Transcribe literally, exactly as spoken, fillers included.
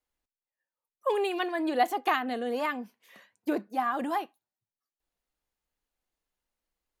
พรุ่งนี้มันวันหยุดราชการน่ะรู้หรือยังหยุดยาวด้วย